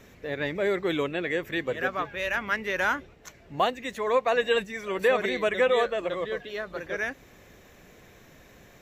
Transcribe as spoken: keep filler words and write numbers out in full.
रहीम भाई और कोई लोने लगे फ्री बर्गर मंज एरा मंज की छोड़ो पहले जरा चीज लोने फ्री बर्गर होता है बर्गर है